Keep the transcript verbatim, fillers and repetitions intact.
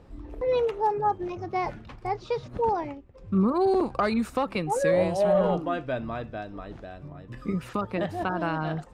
I didn't even come up, nigga. That that's just four. Move! Are you fucking serious right now? Oh, my bad, my bad, my bad, my bad. You fucking fat ass.